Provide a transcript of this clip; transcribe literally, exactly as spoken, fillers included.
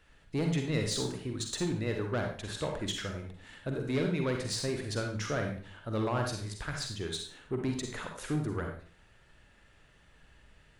The engineer saw that he was too near the wreck to stop his train, and that the only way to save his own train and the lives of his passengers would be to cut through the wreck.